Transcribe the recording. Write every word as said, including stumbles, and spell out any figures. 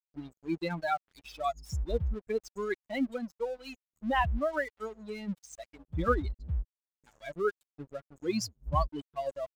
We downed out three shots split for Pittsburgh Penguins goalie Matt Murray early in the second period. However, the referees promptly called up